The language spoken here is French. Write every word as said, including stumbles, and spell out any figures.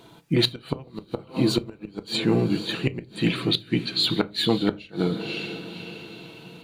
Il se forme par isomérisation du triméthylphosphite sous l'action de la chaleur.